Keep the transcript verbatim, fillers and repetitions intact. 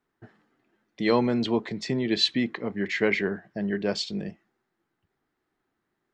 The omens will continue to speak of your treasure and your destiny.